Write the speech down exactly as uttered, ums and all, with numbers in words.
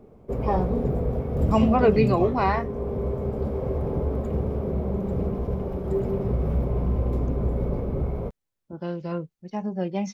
Thơm. Không có được đi ngủ mà. Từ từ từ, phải cho tôi thời gian